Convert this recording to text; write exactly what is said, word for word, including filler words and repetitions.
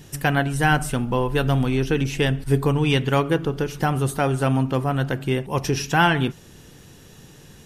z kanalizacją, bo wiadomo, jeżeli się wykonuje drogę, to też tam zostały zamontowane takie oczyszczalnie.